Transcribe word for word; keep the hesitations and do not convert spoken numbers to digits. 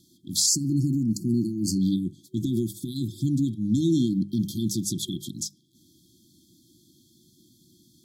of seven hundred twenty dollars a year with over five hundred million in canceled subscriptions.